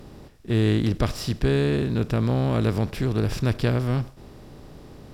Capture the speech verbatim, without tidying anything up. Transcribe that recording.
Et il participait notamment à l'aventure de la FNACAV,